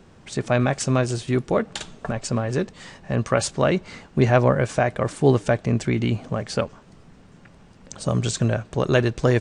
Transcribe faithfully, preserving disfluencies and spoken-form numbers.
So if I maximize this viewport, maximize it, and press play, we have our effect, our full effect in three D, like so. So I'm just going to let it play